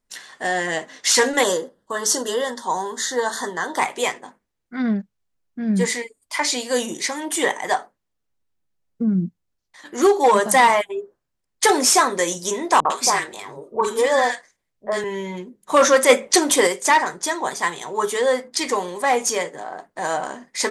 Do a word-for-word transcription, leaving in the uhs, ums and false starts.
呃，审美或者性别认同是很难改变的，嗯嗯就是它是一个与生俱来的。嗯，如果在正向的引导下面，我觉得，嗯，或者说在正确的家长监管下面，我觉得这种外界的呃审